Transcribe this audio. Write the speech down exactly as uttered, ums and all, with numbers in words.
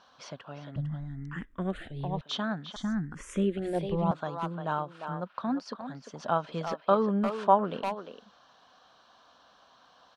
citoyenne, I offer you a chance of saving the brother you love from the consequences of his own folly.